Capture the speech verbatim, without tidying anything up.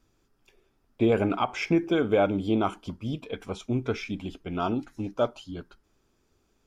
Deren Abschnitte werden je nach Gebiet etwas unterschiedlich benannt und datiert.